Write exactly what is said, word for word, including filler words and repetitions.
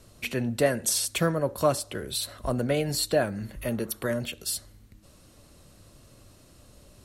and dense terminal clusters on the main stem and its branches.